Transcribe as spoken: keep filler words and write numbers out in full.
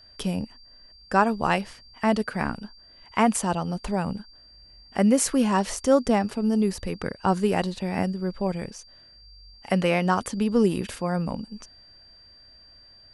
king, got a wife and a crown, and sat on the throne. And this we have still damp from the newspaper of the editor and the reporters, and they are not to be believed for a moment.